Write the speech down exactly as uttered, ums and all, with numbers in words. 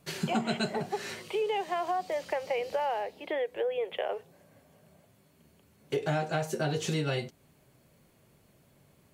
Yeah. Do you know how hard those campaigns are? You did a brilliant job. It, I, I, I literally, like,